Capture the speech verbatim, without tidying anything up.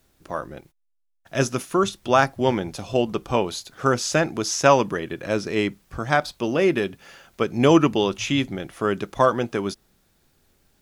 department. As the first black woman to hold the post, her ascent was celebrated as a perhaps belated but notable achievement for a department that was